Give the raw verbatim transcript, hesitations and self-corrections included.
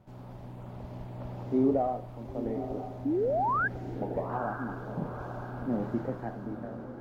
Cứu đó không có lệ thuộc, một quả là này thì cách hành đi đâu.